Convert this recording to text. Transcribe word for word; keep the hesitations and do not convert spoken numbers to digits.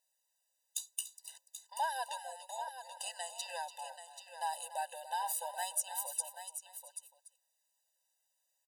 Mahadum mbụ nke Nigeria bụ na Ibadan n'afọ nineteen forty.